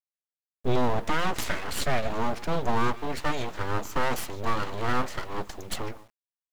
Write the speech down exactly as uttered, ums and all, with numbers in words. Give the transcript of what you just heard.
有多次是由中国工商银行发行的央行图纸。